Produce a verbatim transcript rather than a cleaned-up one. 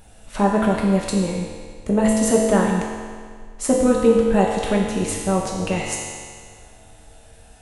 Five o'clock in the afternoon. The masters had dined. Supper was being prepared for twenty subaltern guests.